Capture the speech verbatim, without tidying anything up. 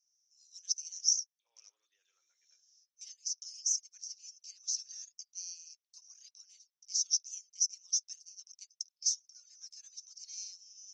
Muy buenos días. Hola, buenos días, Yolanda, ¿qué tal? Mira, Luis, hoy, si te parece bien, queremos hablar de cómo reponer esos dientes que hemos perdido, porque es un problema que ahora mismo tiene un